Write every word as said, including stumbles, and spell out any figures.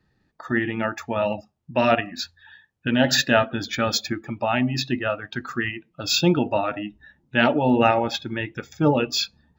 creating our twelve bodies. The next step is just to combine these together to create a single body that will allow us to make the fillets